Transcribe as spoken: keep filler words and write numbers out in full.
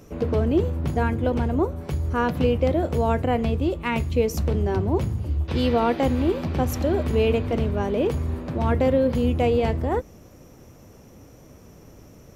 పెట్టుకొని దాంట్లో మనము హాఫ్ లీటర్ వాటర్ అనేది యాడ్ చేసుకుందాము. ఈ వాటర్ని ఫస్ట్ వేడెక్కనివ్వాలి. వాటర్ హీట్ అయ్యాక